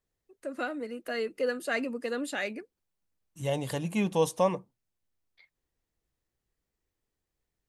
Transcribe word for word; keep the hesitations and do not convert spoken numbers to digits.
طب اعمل ايه؟ طيب كده مش عاجب وكده مش عاجب. يعني خليكي متوسطنة.